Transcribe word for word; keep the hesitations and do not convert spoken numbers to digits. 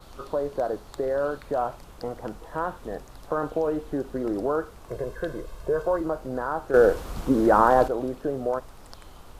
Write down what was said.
a place that is fair, just, and compassionate for employees to freely work and contribute. Therefore, you must master D E I as it leads to a more